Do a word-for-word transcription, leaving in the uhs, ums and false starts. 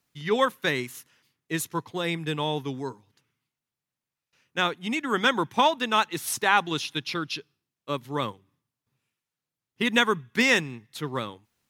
your faith is proclaimed in all the world. Now, you need to remember, Paul did not establish the church of Rome. He had never been to Rome.